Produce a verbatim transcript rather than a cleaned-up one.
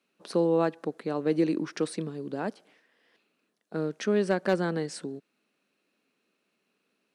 absolvovať, pokiaľ vedeli už, čo si majú dať. Čo je zakázané sú